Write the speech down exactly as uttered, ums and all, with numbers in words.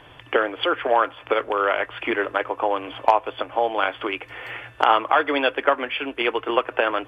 during the search warrants that were executed at Michael Cohen's office and home last week, um, arguing that the government shouldn't be able to look at them and